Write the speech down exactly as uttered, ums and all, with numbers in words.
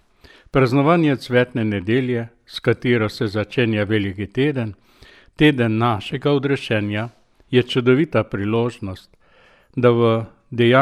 Praznovanje cvetne nedelje, s katero se začenja veliki teden, teden našega odrešenja, je čudovita priložnost, da v dejanju